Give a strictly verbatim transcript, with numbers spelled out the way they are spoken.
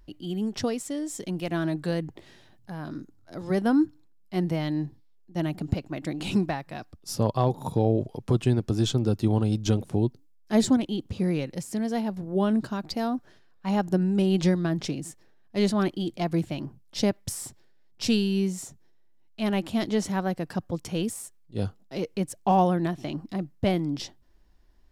eating choices and get on a good um, rhythm, and then then I can pick my drinking back up. So alcohol put you in a position that you want to eat junk food? I just want to eat, period. As soon as I have one cocktail, I have the major munchies. I just want to eat everything. Chips, cheese, and I can't just have like a couple tastes. Yeah. It, it's all or nothing. I binge.